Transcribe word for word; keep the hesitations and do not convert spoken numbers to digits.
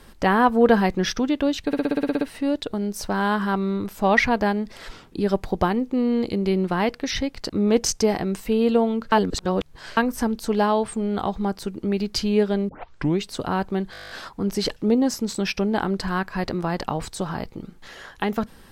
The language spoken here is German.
Da wurde halt eine Studie durchgeführt und zwar haben Forscher dann ihre Probanden in den Wald geschickt mit der Empfehlung, langsam zu laufen, auch mal zu meditieren, durchzuatmen und sich mindestens eine Stunde am Tag halt im Wald aufzuhalten. Einfach